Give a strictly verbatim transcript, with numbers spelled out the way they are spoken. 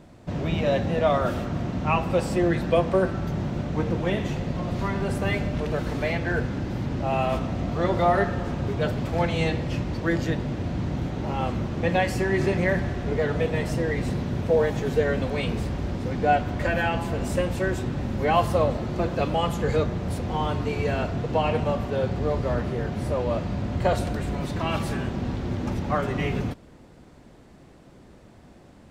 We uh, did our Alpha Series bumper with the winch on the front of this thing with our Commander uh, grill guard. We've got the twenty inch rigid um, Midnight Series in here. We've got our Midnight Series four inchers there in the wings. So we've got cutouts for the sensors. We also put the monster hooks on the, uh, the bottom of the grill guard here. So uh, customers from Wisconsin, Harley Davidson.